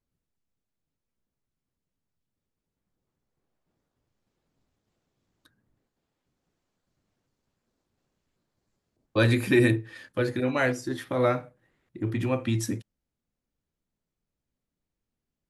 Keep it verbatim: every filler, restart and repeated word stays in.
Pode crer. Pode crer, Marcos, deixa eu te falar. Eu pedi uma pizza aqui.